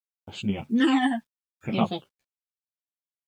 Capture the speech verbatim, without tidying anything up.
השנייה. יפה.